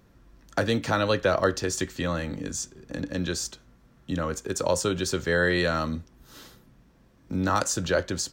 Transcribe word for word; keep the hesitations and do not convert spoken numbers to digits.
I think kind of like that artistic feeling is, and, and just, you know, it's, it's also just a very, um, not subjective